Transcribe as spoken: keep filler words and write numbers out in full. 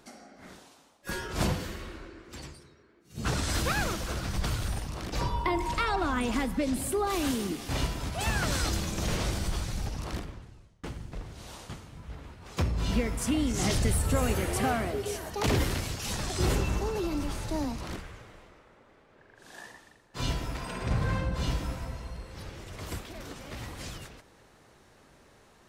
An ally has been slain. Your team has destroyed a turret. Fully understood.